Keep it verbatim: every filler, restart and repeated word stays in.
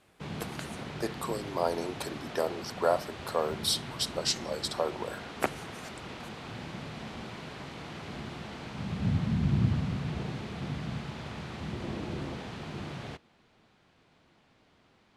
Bitcoin mining can be done with graphic cards or specialized hardware.